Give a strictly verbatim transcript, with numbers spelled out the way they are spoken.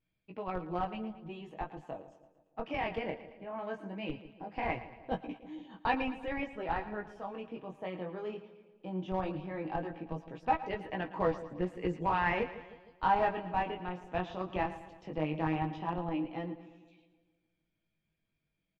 People are loving these episodes. Okay, I get it. You don't want to listen to me. Okay. I mean, seriously, I've heard so many people say they're really enjoying hearing other people's perspectives. And of course, this is why I have invited my special guest today, Diane Chatelain. And